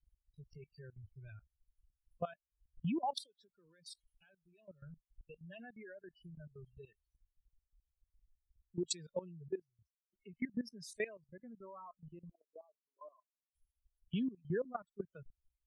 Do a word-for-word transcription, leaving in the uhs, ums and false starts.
to take care of you for that. But you also took a risk as the owner that none of your other team members did, which is owning the business. If your business fails, they're going to go out and get another job somewhere else. You, you're left with a